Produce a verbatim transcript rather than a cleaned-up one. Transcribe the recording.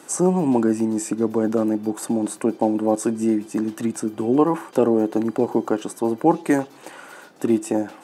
Цену в магазине Сигабай данный боксмонт стоит, по-моему, двадцать девять или тридцать долларов. Второе, это неплохое качество сборки. Третье,